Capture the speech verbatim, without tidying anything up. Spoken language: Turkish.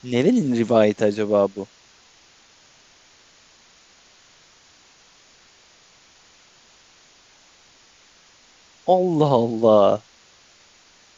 Nerenin rivayeti acaba bu? Allah Allah.